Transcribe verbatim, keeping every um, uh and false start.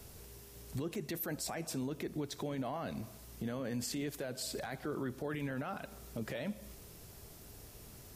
look at different sites and look at what's going on, you know, and see if that's accurate reporting or not, okay?